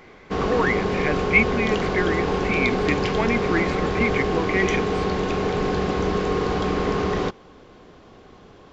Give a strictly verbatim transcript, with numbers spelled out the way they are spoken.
Corient has deeply experienced teams in twenty-three strategic locations.